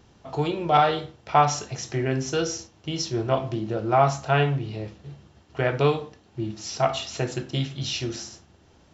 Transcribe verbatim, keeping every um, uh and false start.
Going by past experiences, this will not be the last time we have grappled with such sensitive issues.